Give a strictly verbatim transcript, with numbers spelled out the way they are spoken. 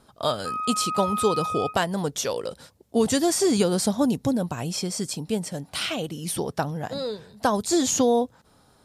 呃一起工作的伙伴那么久了，我觉得是有的时候你不能把一些事情变成太理所当然，嗯，导致说